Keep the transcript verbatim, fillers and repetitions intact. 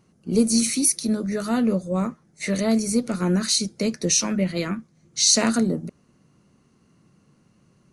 L'édifice qu'inaugura le roi fut réalisé par un architecte chambérien, Charles Bell.